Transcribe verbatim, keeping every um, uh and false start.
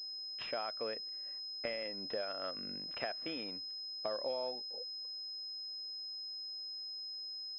chocolate, and um, caffeine are all